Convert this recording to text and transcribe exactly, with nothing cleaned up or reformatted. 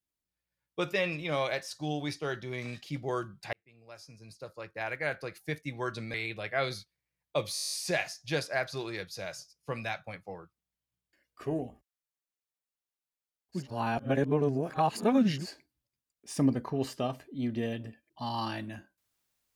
But then, you know, at school, we started doing keyboard typing lessons and stuff like that. I got up to like fifty words a minute. Like I was obsessed, just absolutely obsessed from that point forward. Cool. I've been able to look off some of the cool stuff you did on